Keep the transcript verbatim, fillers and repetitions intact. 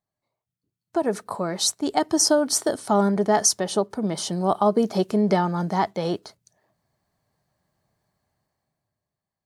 But of course, the episodes that fall under that special permission will all be taken down on that date.